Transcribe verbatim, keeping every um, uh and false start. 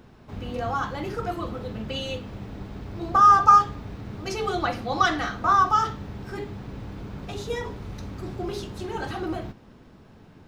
ปีแล้วอะแล้วนี่คือไปคุยกับคนอื่นเป็นปีมึงบ้าปะไม่ใช่มึงหมายถึงว่ามันอะบ้าปะคือไอ้เหี้ยกูกูไม่คิดคิดไม่ออกแล้วทำไมมัน